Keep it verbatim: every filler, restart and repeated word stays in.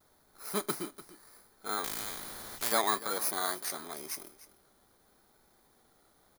um, I don't want to put this on because I'm lazy.